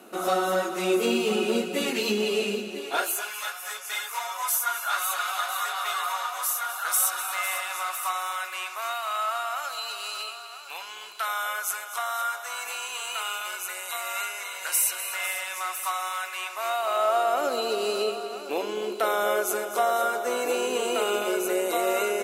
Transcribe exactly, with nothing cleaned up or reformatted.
मुमताज कादरी ने